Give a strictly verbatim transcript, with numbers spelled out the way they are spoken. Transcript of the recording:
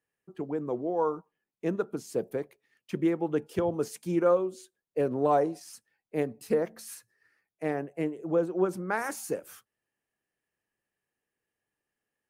to win the war in the Pacific, to be able to kill mosquitoes and lice and ticks. And, and it was, it was massive.